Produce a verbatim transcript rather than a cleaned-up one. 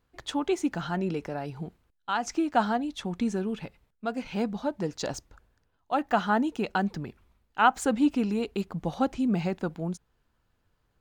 एक छोटी सी कहानी लेकर आई हूँ। आज की कहानी छोटी जरूर है मगर है बहुत दिलचस्प, और कहानी के अंत में आप सभी के लिए एक बहुत ही महत्वपूर्ण